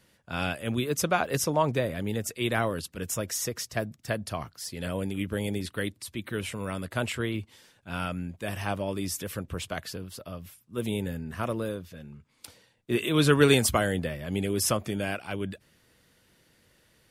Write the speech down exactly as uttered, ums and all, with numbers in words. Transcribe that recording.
Uh, and we, it's about, it's a long day. I mean, it's eight hours, but it's like six TED, TED Talks, you know, and we bring in these great speakers from around the country um, that have all these different perspectives of living and how to live. And it, it was a really inspiring day. I mean, it was something that I would,